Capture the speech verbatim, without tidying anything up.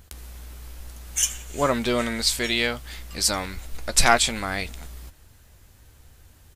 what I'm doing in this video is um attaching my